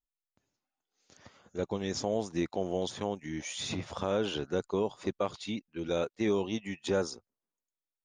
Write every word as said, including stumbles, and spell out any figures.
La connaissance des conventions du chiffrage d'accords fait partie de la théorie du jazz.